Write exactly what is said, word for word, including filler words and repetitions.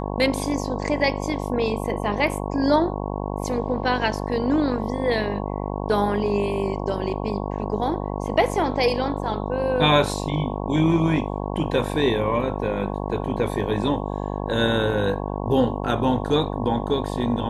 même s'ils sont très actifs, mais ça, ça reste lent si on compare à ce que nous on vit euh, dans les dans les pays plus grands. Je sais pas si en Thaïlande c'est un peu. Ah si, oui oui oui, tout à fait. Alors là, t'as, t'as tout à fait raison. Euh, bon, à Bangkok, Bangkok c'est une grande